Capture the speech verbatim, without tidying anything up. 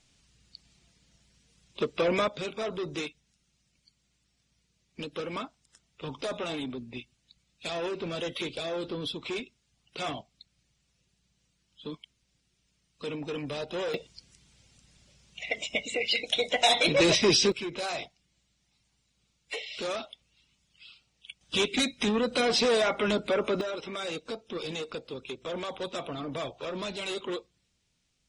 તો પરમાં ફેરફાર બુદ્ધિ ને પરમાં ભોગતાપણાની બુદ્ધિ. આવો તો મારે ઠીક, આવો તો હું સુખી થાઉં. શું ગરમ ગરમ ભાત હોય દેશી સુખી થાય. તો કેટલી તીવ્રતા છે આપણે પર પદાર્થમાં એકત્વ, એને એકત્વ કે પરમાં પોતાપણાનો ભાવ. પરમાં જાણે એકલો